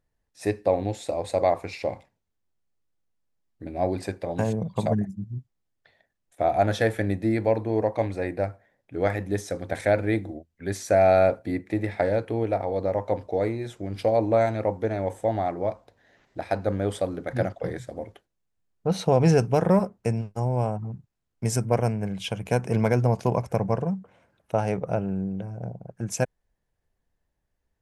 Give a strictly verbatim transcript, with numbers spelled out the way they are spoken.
ستة ونص أو سبعة في الشهر، من أول ستة ونص أو ايوه ربنا سبعة. يزيد. فأنا شايف إن دي برضو رقم زي ده لواحد لسه متخرج ولسه بيبتدي حياته، لا هو ده رقم كويس، وإن شاء الله يعني ربنا يوفقه مع الوقت لحد ما يوصل لمكانة كويسة برضو. بص هو ميزة بره ان هو، ميزة بره ان الشركات المجال ده مطلوب اكتر بره، فهيبقى ال- السعر